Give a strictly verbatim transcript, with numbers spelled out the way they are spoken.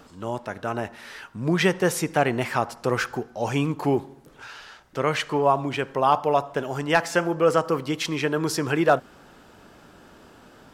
No tak Dané, můžete si tady nechat trošku ohýnku. Trošku vám může plápolat ten oheň, jak jsem mu byl za to vděčný, že nemusím hlídat.